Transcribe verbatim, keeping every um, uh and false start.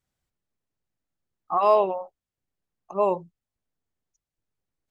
اه. اه.